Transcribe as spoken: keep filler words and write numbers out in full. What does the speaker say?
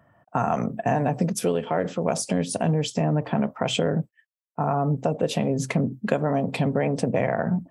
Um, and I think it's really hard for Westerners to understand the kind of pressure um, that the Chinese can, government can bring to bear